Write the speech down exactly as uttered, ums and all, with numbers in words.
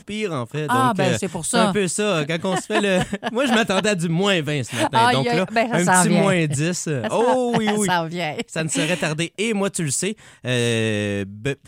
pire, en fait. Ah, donc, ben, euh, c'est pour ça. C'est un peu ça. Quand on se fait le... Moi, je m'attendais à du moins vingt ce matin. Ah, donc là, ben, un petit vient. moins dix. Oh oui, oui. Ça vient. Ça ne serait tardé. Et moi, tu le sais, euh, be-